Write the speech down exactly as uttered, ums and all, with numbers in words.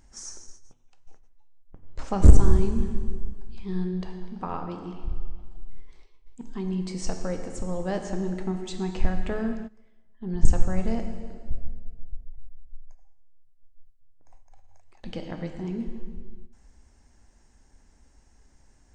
plus sign and Bobby. I need to separate this a little bit, so I'm going to come over to my character. I'm going to separate it. Got to get everything.